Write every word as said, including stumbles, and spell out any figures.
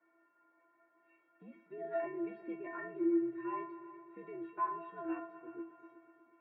Dies wäre eine wichtige Angelegenheit für den spanischen Ratsvorsitz.